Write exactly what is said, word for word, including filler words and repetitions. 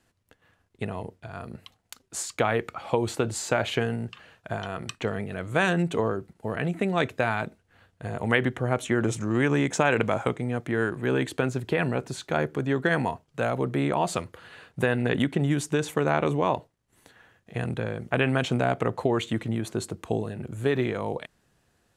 you know, um, Skype hosted session um, during an event or, or anything like that. Uh, or maybe perhaps you're just really excited about hooking up your really expensive camera to Skype with your grandma. That would be awesome. Then uh, you can use this for that as well. And uh, I didn't mention that, but of course you can use this to pull in video.